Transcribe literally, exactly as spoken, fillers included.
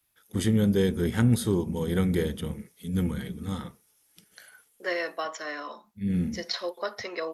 구십 년대 그 향수 뭐 이런 게 좀 있는 모양이구나. 네, 맞아요. 음, 이제 저 같은